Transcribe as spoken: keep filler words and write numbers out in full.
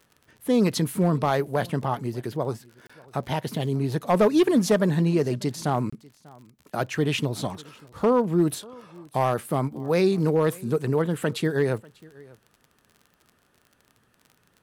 thing. It's informed by Western pop music as well as uh, Pakistani music. Although even in Zebin Hania, they did some uh, traditional songs. Her roots are from way north, the northern frontier area of